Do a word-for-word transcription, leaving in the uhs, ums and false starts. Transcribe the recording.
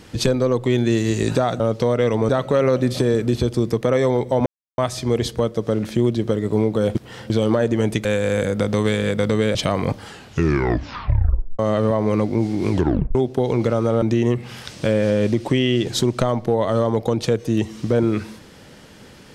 Dicendolo quindi già allenatore Roma, già quello dice, dice tutto, però io ho massimo rispetto per il Fiuggi perché comunque non bisogna mai dimenticare da dove, da dove diciamo. Avevamo un, un gruppo, un grande Landini, eh, di cui sul campo avevamo concetti ben